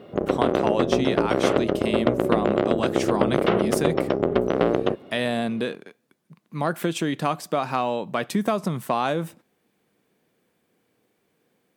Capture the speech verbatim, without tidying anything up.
hauntology actually came from electronic music. And Mark Fisher, he talks about how by two thousand five,